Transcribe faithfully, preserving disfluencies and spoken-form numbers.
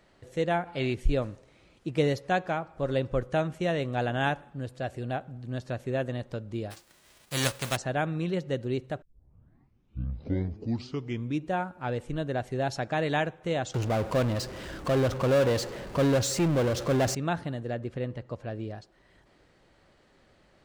tercera edición y que destaca por la importancia de engalanar nuestra ciudad, nuestra ciudad en estos días, en los que pasarán miles de turistas. Un concurso que invita a vecinos de la ciudad a sacar el arte a sus balcones, con los colores, con los símbolos, con las imágenes de las diferentes cofradías.